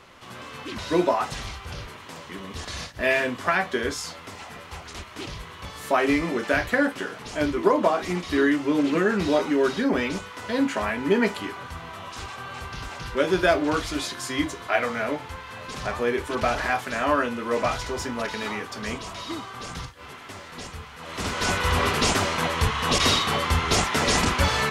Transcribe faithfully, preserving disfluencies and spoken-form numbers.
robot, excuse me, and practice fighting with that character. And the robot, in theory, will learn what you're doing and try and mimic you. Whether that works or succeeds, I don't know. I played it for about half an hour and the robot still seemed like an idiot to me.